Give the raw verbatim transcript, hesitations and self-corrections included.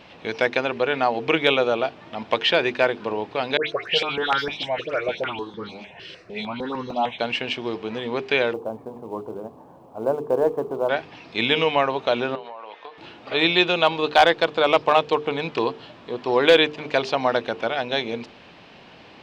ಇವತ್ತು ಯಾಕಂದ್ರೆ ಬರೀ ನಾವು ಒಬ್ರು ಗೆಲ್ಲೋದಲ್ಲ, ನಮ್ಮ ಪಕ್ಷ ಅಧಿಕಾರಕ್ಕೆ ಬರಬೇಕು. ಹಂಗಾಗಿ ಪಕ್ಷದಲ್ಲಿ ಆದೇಶ ಮಾಡ್ತಾರೆ, ಎಲ್ಲ ಕಡೆ ಹೋಗಿ ಬನ್ನಿ. ಈ ಮೊನ್ನೆ ಒಂದು ನಾಲ್ಕು ಕಾನ್ಸ್ಟಿಟ್ಯೂನ್ಸಿಗೆ ಹೋಗಿ ಬಂದಿನಿ, ಇವತ್ತು ಎರಡು ಕಾನ್ಸ್ಟಿಟ್ಯೂನ್ಸಿಗೆ ಹೊಟ್ಟಿದೆ. ಅಲ್ಲೆಲ್ಲ ಕರೆಯಕ್ಕೆ ಹಚ್ಚಿದ್ದಾರೆ, ಇಲ್ಲಿನೂ ಮಾಡ್ಬೇಕು, ಅಲ್ಲಿನೂ ಮಾಡ್ಬೇಕು. ಇಲ್ಲಿದು ನಮ್ಮದು ಕಾರ್ಯಕರ್ತರೆಲ್ಲ ಪಣ ತೊಟ್ಟು ನಿಂತು ಇವತ್ತು ಒಳ್ಳೆ ರೀತಿಯಿಂದ ಕೆಲಸ ಮಾಡಕತ್ತಾರೆ. ಹಂಗಾಗಿ ಏನು